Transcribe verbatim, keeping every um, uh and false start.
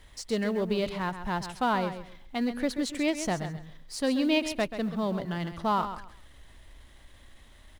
Dinner will be at half past five, and the Christmas tree at seven, so you may expect them home at nine o'clock.